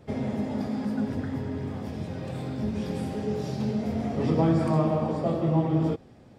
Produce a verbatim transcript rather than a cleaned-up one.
Proszę Państwa, ostatni moment.